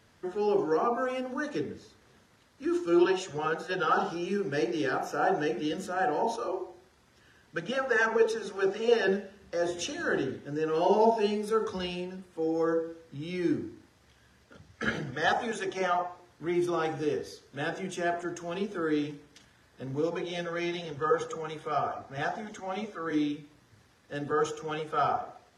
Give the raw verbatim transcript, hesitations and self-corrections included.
full of robbery and wickedness. You foolish ones, did not he who made the outside make the inside also? But give that which is within as charity, and then all things are clean for you. Matthew's account reads like this. Matthew chapter twenty-three, and we'll begin reading in verse twenty-five. Matthew twenty-three and verse twenty-five.